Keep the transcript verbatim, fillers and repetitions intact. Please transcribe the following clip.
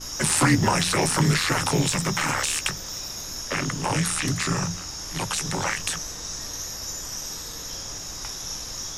I freed myself from the shackles of the past, and my future looks bright.